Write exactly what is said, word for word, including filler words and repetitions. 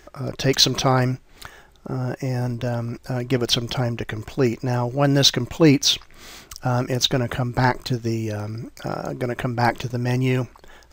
uh, take some time uh, and um, uh, give it some time to complete. Now, when this completes, um, it's going to come back to the um, uh, going to come back to the menu.